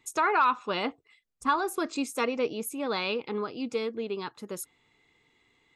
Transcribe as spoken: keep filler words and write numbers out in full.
Start off with, tell us what you studied at U C L A and what you did leading up to this.